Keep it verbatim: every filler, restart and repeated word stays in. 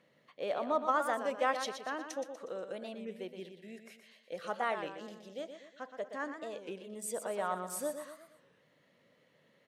E, ama bazen böyle gerçekten çok e, önemli ve bir büyük e, haberle ilgili hakikaten e, elinizi ayağınızı